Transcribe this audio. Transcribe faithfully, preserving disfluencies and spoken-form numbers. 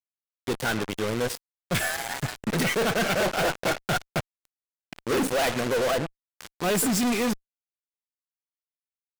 good time to be doing this. Red flag number one. Licensing is